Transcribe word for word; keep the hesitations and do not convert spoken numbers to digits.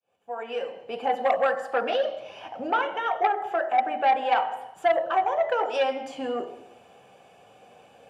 for you, because what works for me might not work for everybody else. So I want to go into